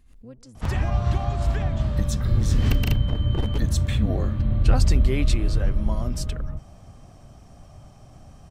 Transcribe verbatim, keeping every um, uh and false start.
What does that mean? It's easy. It's pure. Justin Gaethje is a monster.